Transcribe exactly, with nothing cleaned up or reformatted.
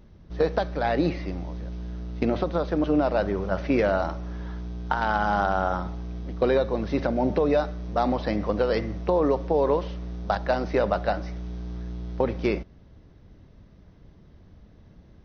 O sea, está clarísimo. O sea, si nosotros hacemos una radiografía a mi colega congresista Montoya, vamos a encontrar en todos los poros vacancia, vacancia. ¿Por qué?